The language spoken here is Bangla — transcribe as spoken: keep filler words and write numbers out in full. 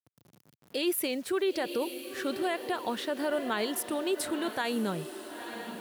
এই সেঞ্চুরিটা তো শুধু একটা অসাধারণ মাইলস্টোনই ছিল তাই নয়।